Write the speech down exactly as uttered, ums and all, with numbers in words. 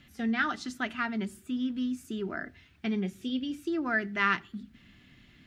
So now it's just like having a C V C word. And in a C V C word, that